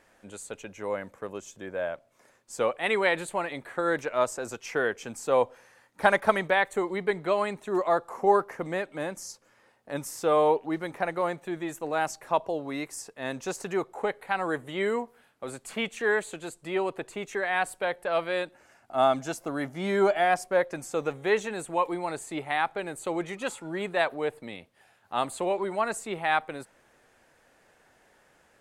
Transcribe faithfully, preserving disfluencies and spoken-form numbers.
And just such a joy and privilege to do that. So anyway, I just want to encourage us as a church. And so kind of coming back to it, we've been going through our core commitments. And so we've been kind of going through these the last couple weeks. And just to do a quick kind of review, I was a teacher, so just deal with the teacher aspect of it, um, just the review aspect. And so the vision is what we want to see happen. And so would you just read that with me? Um, so what we want to see happen is